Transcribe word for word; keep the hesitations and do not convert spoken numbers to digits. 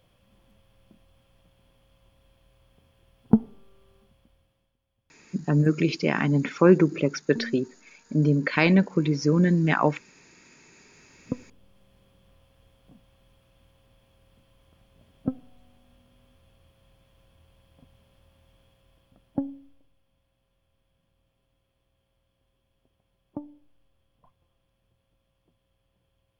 Ermöglichte er einen Vollduplex-Betrieb, in dem keine Kollisionen mehr auftreten.